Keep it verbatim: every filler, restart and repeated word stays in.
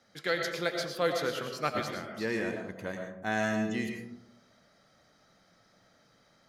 He's going to collect some photos from Snappy Snaps. Yeah, yeah, okay. And you...